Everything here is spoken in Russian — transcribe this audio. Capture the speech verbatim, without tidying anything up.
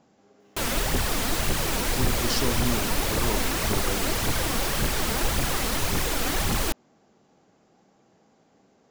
Тут пришел мир, рок, долбоёб.